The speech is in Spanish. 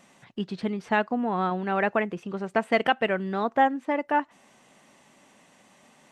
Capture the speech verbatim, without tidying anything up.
Y Chichén Itzá como a una hora cuarenta y cinco, o sea, está cerca, pero no tan cerca.